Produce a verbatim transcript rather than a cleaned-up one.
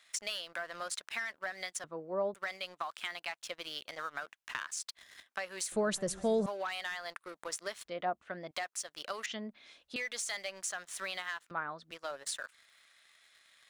named are the most apparent remnants of a world-rending volcanic activity in the remote past, by whose force this whole Hawaiian island group was lifted up from the depths of the ocean, here descending some three and a half miles below the surface.